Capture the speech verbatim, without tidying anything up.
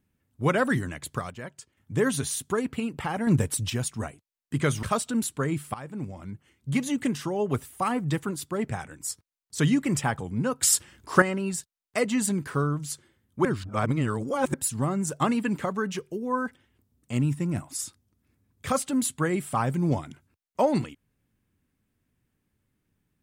Whatever your next project, there's a spray paint pattern that's just right. Because Custom Spray five in one gives you control with five different spray patterns. So you can tackle nooks, crannies, edges, and curves, where your whips runs, uneven coverage, or anything else. Custom Spray five in one. Only